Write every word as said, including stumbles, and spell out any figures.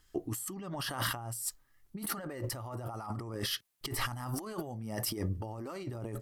با اصول مشخص میتونه به اتحاد قلمروش که تنوع قومیتی بالایی داره